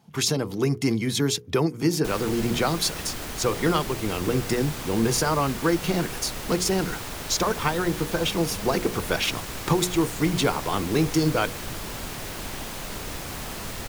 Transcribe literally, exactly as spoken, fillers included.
percent of LinkedIn users don't visit other leading job sites. So if you're not looking on LinkedIn, you'll miss out on great candidates like Sandra. Start hiring professionals like a professional. Post your free job on linkedin dot com.